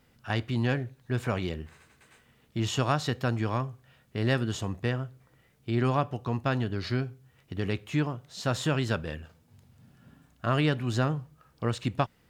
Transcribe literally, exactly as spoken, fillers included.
à Épineuil-le-Fleuriel. Il sera, sept ans durant, l'élève de son père, et il aura pour compagne de jeu et de lecture sa sœur Isabelle. Henri a douze ans lorsqu'il part